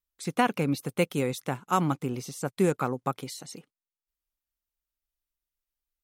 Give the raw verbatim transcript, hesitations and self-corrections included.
yksi tärkeimmistä tekijöistä ammatillisessa työkalupakissasi.